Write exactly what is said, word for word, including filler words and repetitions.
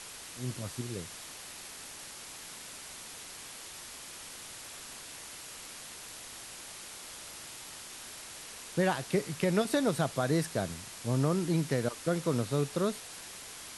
Imposible. Mira, que, que no se nos aparezcan o no interactúen con nosotros